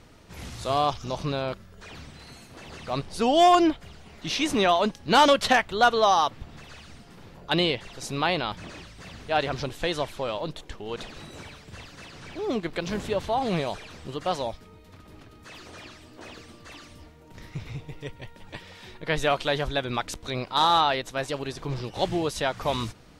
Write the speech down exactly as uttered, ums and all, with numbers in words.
So, noch eine... Gamzon! Die schießen ja und Nanotech Level Up! Ah ne, das sind meiner. Ja, die haben schon Phaserfeuer und tot. Hm, gibt ganz schön viel Erfahrung hier. Umso besser. Da kann ich sie auch gleich auf Level Max bringen. Ah, jetzt weiß ich ja, wo diese komischen Robos herkommen.